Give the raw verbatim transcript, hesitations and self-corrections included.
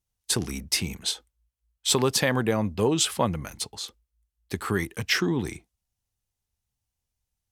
to lead teams. So let's hammer down those fundamentals to create a truly